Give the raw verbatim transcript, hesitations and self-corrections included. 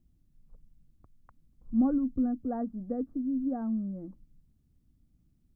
Mɔlu kple kple azi detsi vivi aŋu nye.